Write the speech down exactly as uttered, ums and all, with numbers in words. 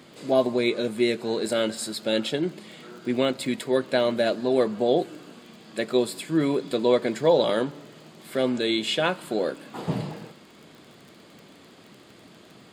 while the weight of the vehicle is on suspension. We want to torque down that lower bolt that goes through the lower control arm from the shock fork.